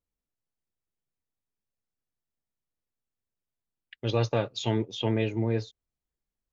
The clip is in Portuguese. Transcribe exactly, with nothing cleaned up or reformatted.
Mas lá está, são, são mesmo esses.